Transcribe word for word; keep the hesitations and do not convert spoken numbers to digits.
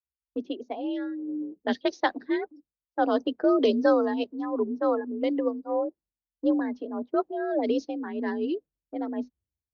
Thì chị sẽ, ơ, đặt khách sạn khác, sau đó thì cứ đến giờ là hẹn nhau đúng giờ là mình lên đường thôi. Nhưng mà chị nói trước nhá là đi xe máy đấy, nên là mày